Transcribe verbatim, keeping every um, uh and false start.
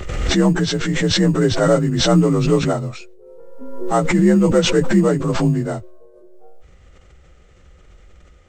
Acción que se fije siempre estará divisando los dos lados, adquiriendo perspectiva y profundidad.